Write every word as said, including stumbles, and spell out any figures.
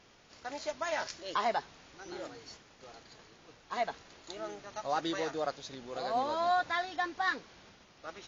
Kami siap bayar. Ah, ba? Ah, ba? Oh, abi bawa dua ratus ribu. Oh, tali gampang. Tapi